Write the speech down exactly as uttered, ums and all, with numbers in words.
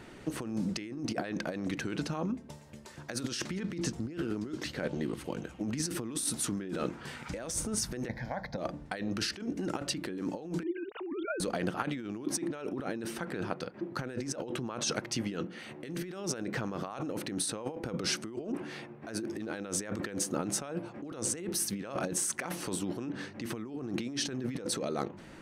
von denen, die einen getötet haben? Also das Spiel bietet mehrere Möglichkeiten, liebe Freunde, um diese Verluste zu mildern. Erstens, wenn der Charakter einen bestimmten Artikel im Augenblick, also ein Radio-Notsignal oder eine Fackel hatte, kann er diese automatisch aktivieren. Entweder seine Kameraden auf dem Server per Beschwörung, also in einer sehr begrenzten Anzahl, oder selbst wieder als Scaff versuchen, die verlorenen Gegenstände wiederzuerlangen.